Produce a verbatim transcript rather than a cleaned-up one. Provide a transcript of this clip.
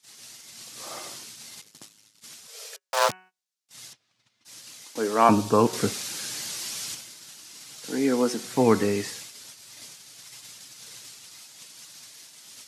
We were on the boat for three or was it four days?